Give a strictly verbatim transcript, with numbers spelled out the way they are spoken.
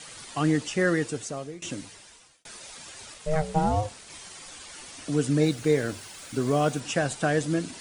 on your chariots of salvation. Therefore was made bare the rods of chastisement